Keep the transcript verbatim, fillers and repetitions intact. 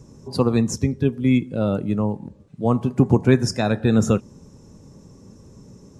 sort of instinctively, uh, you know, wanted to portray this character in a certain